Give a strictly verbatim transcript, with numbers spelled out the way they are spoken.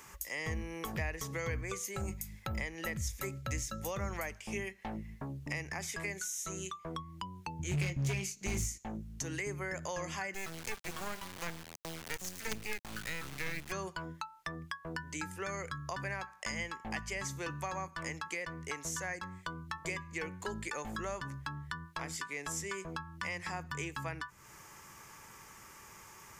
and that is very amazing. And let's flick this button right here, and as you can see, you can change this to lever or hide it if you want, but let's flick it, and there you go. The floor open up and a chest will pop up, and get inside, get your cookie of love, as you can see, and have a fun